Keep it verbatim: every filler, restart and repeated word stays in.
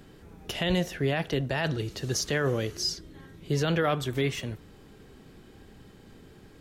Kenneth reacted badly to the steroids. He's under observation.